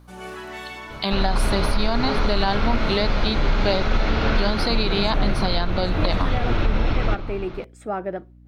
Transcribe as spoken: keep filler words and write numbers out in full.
En las sesiones del álbum Let It Be, John seguiría ensayando el tema. വാർത്തയിലേക്ക് സ്വാഗതം.